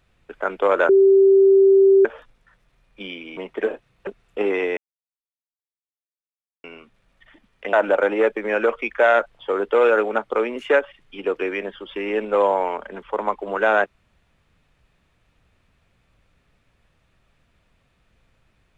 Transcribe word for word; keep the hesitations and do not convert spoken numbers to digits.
están todas las y eh, en la realidad epidemiológica, sobre todo de algunas provincias, y lo que viene sucediendo en forma acumulada